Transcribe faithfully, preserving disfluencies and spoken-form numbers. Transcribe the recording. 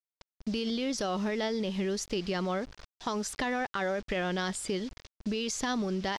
দিল্লীৰ জৱাহৰলাল নেহৰু ষ্টেডিয়ামৰ সংস্কাৰৰ আঁৰৰ প্ৰেৰণা আছিল বিৰছা মুণ্ডা